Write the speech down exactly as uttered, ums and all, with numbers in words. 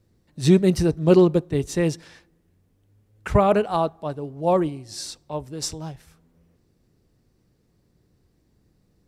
Zoom into that middle bit there. It says, crowded out by the worries of this life.